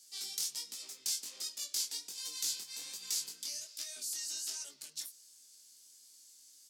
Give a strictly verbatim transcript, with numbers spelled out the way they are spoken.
Get a pair of scissors out and cut your